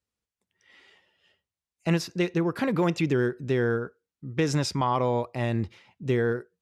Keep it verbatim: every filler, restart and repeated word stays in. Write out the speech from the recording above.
And it's, they, they were kind of going through their, their business model and their